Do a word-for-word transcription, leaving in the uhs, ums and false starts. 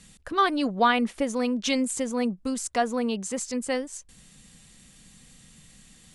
Come on, you wine-fizzling, gin-sizzling, booze-guzzling existences.